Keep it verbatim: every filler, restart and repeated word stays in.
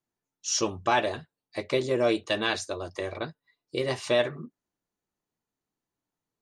Son pare, aquell heroi tenaç de la terra, era ferm